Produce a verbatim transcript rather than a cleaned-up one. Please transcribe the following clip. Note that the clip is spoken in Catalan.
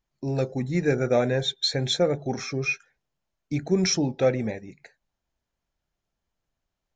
L'acollida de dones sense recursos i consultori mèdic.